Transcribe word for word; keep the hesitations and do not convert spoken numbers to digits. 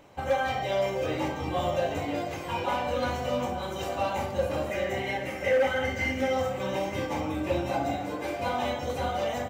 Eu ando de novo com o encantamento, lamento, lamento.